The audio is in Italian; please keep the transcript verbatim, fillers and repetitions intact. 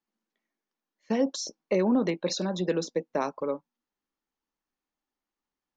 Phelps è uno dei personaggi dello spettacolo.